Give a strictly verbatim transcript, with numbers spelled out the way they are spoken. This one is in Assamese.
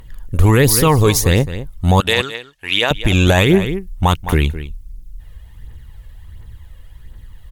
ধুৰেশ্বৰ হৈছে মডেল ৰিয়া পিল্লাইৰ মাতৃ।